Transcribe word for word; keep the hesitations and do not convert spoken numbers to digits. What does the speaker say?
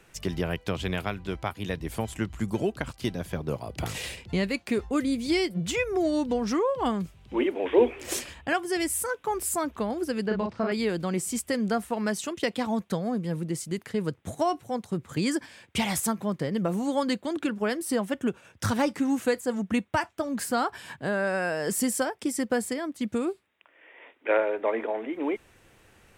qui est le directeur général de Paris La Défense, le plus gros quartier d'affaires d'Europe. Et avec Olivier Dumeau, bonjour. Oui, bonjour. Alors vous avez cinquante-cinq ans, vous avez d'abord travaillé dans les systèmes d'information, puis à quarante ans, eh bien, vous décidez de créer votre propre entreprise, puis à la cinquantaine, eh bien, vous vous rendez compte que le problème c'est en fait le travail que vous faites, ça vous plaît pas tant que ça. Euh, c'est ça qui s'est passé un petit peu ? Ben, dans les grandes lignes, oui.